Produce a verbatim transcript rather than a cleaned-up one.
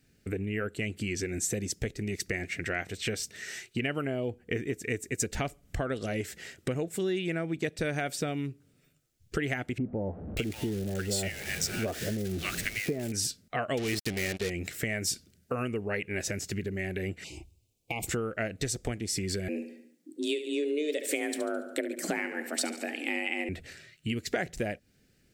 the New York Yankees, and instead he's picked in the expansion draft. It's just, you never know. It, it's it's it's a tough part of life, but hopefully, you know, we get to have some pretty happy people pretty soon. As, pretty uh, soon as uh, look, I mean, look, I mean, fans are always demanding. Fans earn the right, in a sense, to be demanding. After a disappointing season, you you knew that fans were going to be clamoring for something, and you expect that